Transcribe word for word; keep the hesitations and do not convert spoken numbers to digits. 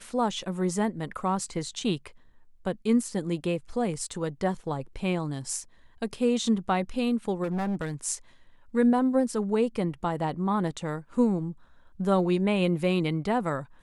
flush of resentment crossed his cheek, but instantly gave place to a death-like paleness, occasioned by painful remembrance, remembrance awakened by that monitor whom, though we may in vain endeavor,